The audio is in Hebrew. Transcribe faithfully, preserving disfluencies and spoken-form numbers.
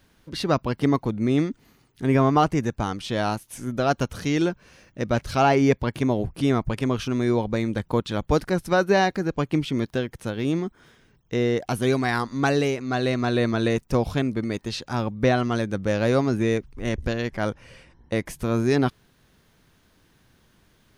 שבפרקים הקודמים, אני גם אמרתי את זה פעם, שהסדרה תתחיל, בהתחלה יהיה פרקים ארוכים, הפרקים הראשונים היו ארבעים דקות של הפודקאסט, ואז זה היה כזה פרקים שהם יותר קצרים, אז היום היה מלא מלא מלא מלא תוכן, באמת יש הרבה על מה לדבר היום, אז יהיה פרק על אקסטרזי.